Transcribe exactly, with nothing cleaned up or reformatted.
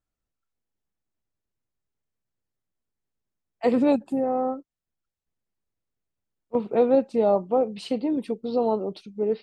Evet ya. Of, evet ya. Bak, bir şey değil mi? Çok uzun zaman oturup böyle